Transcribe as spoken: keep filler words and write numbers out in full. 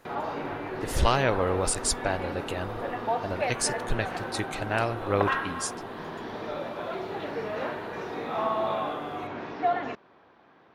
The flyover was expanded again and an exit connected to Canal Road East.